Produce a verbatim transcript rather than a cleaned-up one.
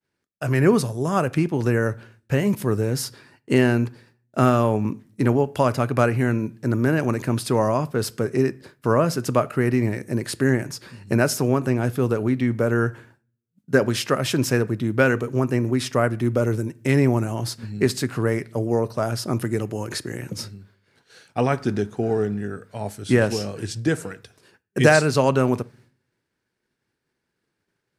I mean, it was a lot of people there paying for this. And, um, you know, we'll probably talk about it here in, in a minute when it comes to our office, but it, for us, it's about creating a, an experience. Mm-hmm. And that's the one thing I feel that we do better, that we strive, I shouldn't say that we do better, but one thing we strive to do better than anyone else mm-hmm. is to create a world-class, unforgettable experience. Mm-hmm. I like the decor in your office yes. as well. It's different. It's, that is all done with a